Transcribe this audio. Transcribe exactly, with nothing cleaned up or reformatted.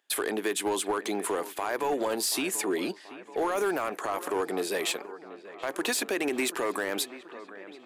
for individuals working for a five oh one c three or other nonprofit organization. By participating in these programs,